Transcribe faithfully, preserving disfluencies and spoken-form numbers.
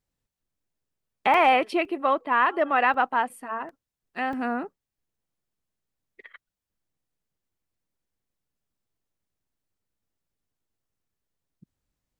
É, tinha que voltar, demorava a passar. Aham.